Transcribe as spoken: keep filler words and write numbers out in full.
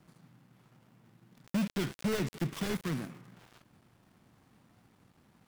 Teach your kids to pray for them.